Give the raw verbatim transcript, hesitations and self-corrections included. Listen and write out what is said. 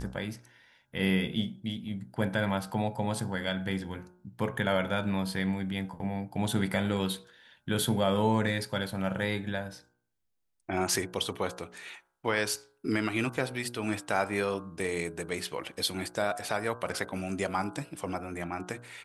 ese país. Eh, y, y, y cuéntame más cómo, cómo se juega el béisbol, porque la verdad no sé muy bien cómo, cómo se ubican los, los jugadores, cuáles son las reglas. Ah, sí, por supuesto. Pues me imagino que has visto un estadio de, de béisbol. Es un esta- estadio, parece como un diamante, en forma de un diamante.